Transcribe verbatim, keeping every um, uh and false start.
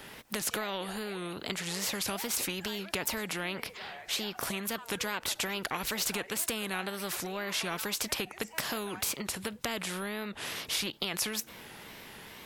This girl who introduces herself as Phoebe gets her a drink. She cleans up the dropped drink, offers to get the stain out of the floor. She offers to take the coat into the bedroom. She answers